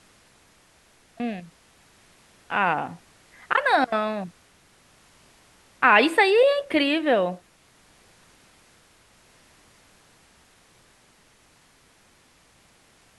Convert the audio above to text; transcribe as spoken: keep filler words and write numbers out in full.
Hum. Ah. Ah, não. Ah, isso aí é incrível.